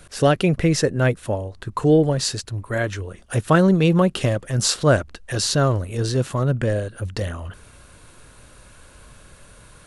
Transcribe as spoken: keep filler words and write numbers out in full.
slacking pace at nightfall to cool my system gradually. I finally made my camp and slept as soundly as if on a bed of down.